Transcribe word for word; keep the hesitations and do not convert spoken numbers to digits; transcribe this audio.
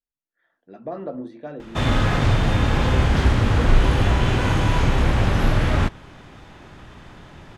La banda musicale di